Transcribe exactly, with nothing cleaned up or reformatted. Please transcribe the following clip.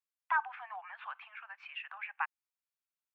大部分的我们所听说的启示都是白